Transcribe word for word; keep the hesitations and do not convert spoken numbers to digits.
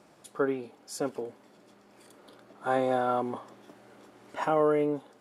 It's pretty simple. I am powering